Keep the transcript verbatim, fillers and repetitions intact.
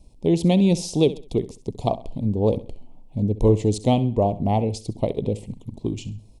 There's many a slip twixt the cup and the lip, and the poacher's gun brought matters to quite a different conclusion.